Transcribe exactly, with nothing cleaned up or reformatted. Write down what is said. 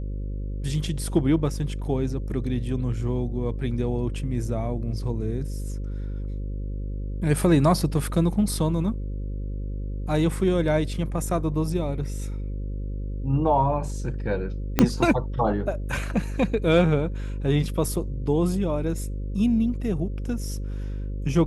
A gente descobriu bastante coisa, progrediu no jogo, aprendeu a otimizar alguns rolês. Aí eu falei, nossa, eu tô ficando com sono, né? Aí eu fui olhar e tinha passado doze horas. Nossa, cara. Isso é factório. Aham. A gente passou doze horas ininterruptas jogando.